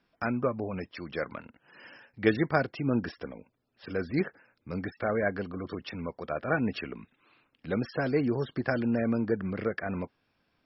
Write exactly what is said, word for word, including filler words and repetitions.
አንዷ በሆነችው ጀርመን ገዢ ፓርቲ መንግስት ነው። ስለዚህ መንግስታዊ አገልግሎቶችን መቆጣጠር አንችልም። ለምሳሌ የሆስፒታልና የመንገድ ምረቃን